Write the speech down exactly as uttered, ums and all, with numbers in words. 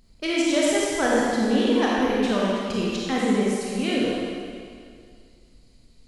It is just as pleasant to me to have pretty children to teach as it is to you.